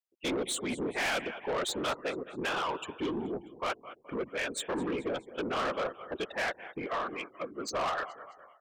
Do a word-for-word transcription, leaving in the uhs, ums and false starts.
The King of Sweden had, of course, nothing now to do but to advance from Riga to Narva and attack the army of the Tsar.